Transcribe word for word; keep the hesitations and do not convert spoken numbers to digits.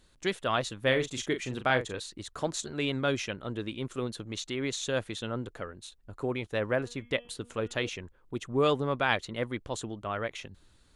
Drift ice of various descriptions about us is constantly in motion under the influence of mysterious surface and undercurrents, according to their relative depths of flotation, which whirl them about in every possible direction.